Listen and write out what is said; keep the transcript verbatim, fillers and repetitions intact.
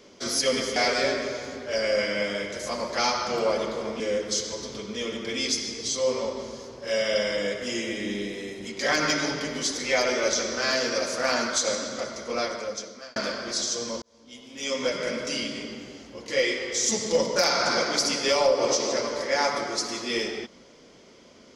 Eh, che fanno capo alle economie, soprattutto neoliberisti, che sono eh, i, i grandi gruppi industriali della Germania, della Francia, in particolare della Germania. Questi sono i neomercantili, okay? Supportati da questi ideologi che hanno creato queste idee